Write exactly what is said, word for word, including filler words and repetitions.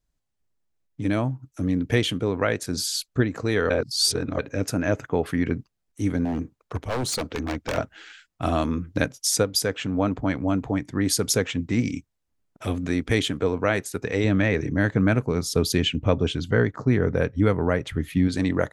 You know, I mean, the Patient Bill of Rights is pretty clear. That's, that's unethical for you to even propose something like that. Um, that's subsection one point one point three, subsection D of the Patient Bill of Rights that the A M A, the American Medical Association, publishes very clear that you have a right to refuse any rec